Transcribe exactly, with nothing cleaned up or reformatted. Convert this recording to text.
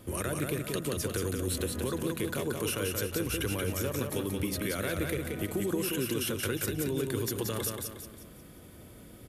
Арабіки та двадцять робусти. Виробники кави пишаються тим, що мають зерна колумбійської арабіки, яку вирощують лише тридцять невеликих господарств.